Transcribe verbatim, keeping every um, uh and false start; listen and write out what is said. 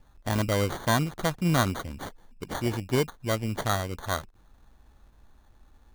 Annabelle is fond of talking nonsense, but she is a good, loving child at heart.